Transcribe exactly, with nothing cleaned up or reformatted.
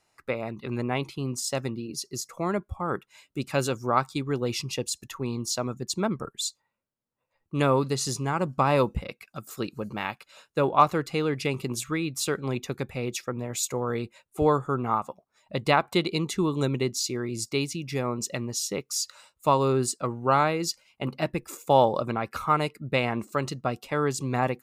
band in the nineteen seventies is torn apart because of rocky relationships between some of its members. No, this is not a biopic of Fleetwood Mac, though author Taylor Jenkins Reid certainly took a page from their story for her novel. Adapted into a limited series, Daisy Jones and the Six follows a rise and epic fall of an iconic band fronted by charismatic